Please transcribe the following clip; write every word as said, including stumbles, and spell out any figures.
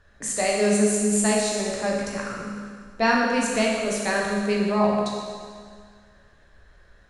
The next day there was a sensation in Coketown. Barnaby's bank was found to have been robbed.